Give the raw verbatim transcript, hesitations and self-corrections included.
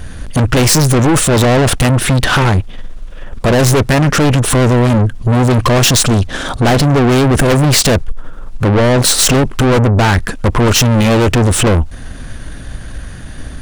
In places the roof was all of ten feet high, but as they penetrated further in, moving cautiously, lighting the way with every step, the walls sloped toward the back, approaching nearer to the floor.